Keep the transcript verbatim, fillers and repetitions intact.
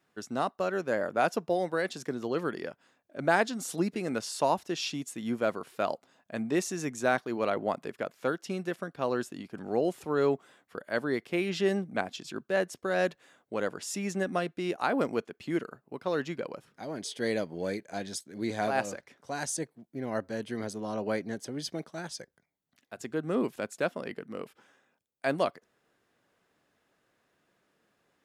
There's not butter there. That's what Boll and Branch is going to deliver to you. Imagine sleeping in the softest sheets that you've ever felt. And this is exactly what I want. They've got thirteen different colors that you can roll through for every occasion, matches your bedspread, whatever season it might be. I went with the pewter. What color did you go with? I went straight up white. I just, we have classic. A classic, you know, our bedroom has a lot of white in it, so we just went classic. That's a good move. That's definitely a good move. And look,